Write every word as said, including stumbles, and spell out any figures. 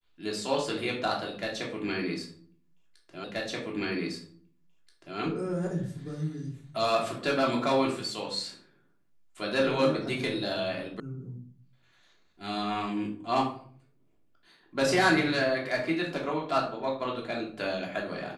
للصوص اللي هي بتاعة الكاتشب والمايونيز. تمام، الكاتشب والمايونيز. تمام. اه عارف المعلومة دي. اه فبتبقى مكون في الصوص، فده اللي هو اه بيديك ال اكيد. ال م- آم، اه بس يعني ال- اكيد التجربة بتاعت باباك برضو كانت آه، حلوة يعني.